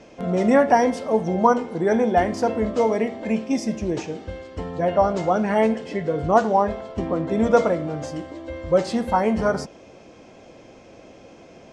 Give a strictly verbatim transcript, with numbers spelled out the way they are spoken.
Many a times a woman really lands up into a very tricky situation that on one hand she does not want to continue the pregnancy, but she finds herself